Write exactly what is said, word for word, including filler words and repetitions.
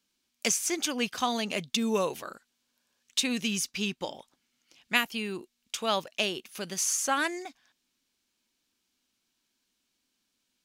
essentially calling a do-over to these people. Matthew twelve eight, for the Son